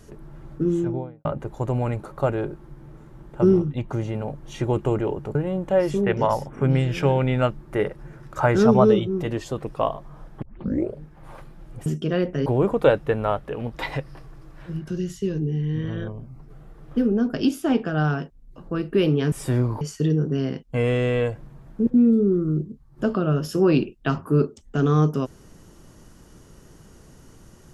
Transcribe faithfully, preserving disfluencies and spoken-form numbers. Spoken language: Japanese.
すごいなって、子供にかかる多分育児の仕事量とか、それに対してまあ不眠症になって会社まで行ってる人とか、続けられたり、すごいことやってんなって思って。本当ですよね、うん、でもなんかいっさいから保育園に預けするので、へー、うん、だからすごい楽だなとは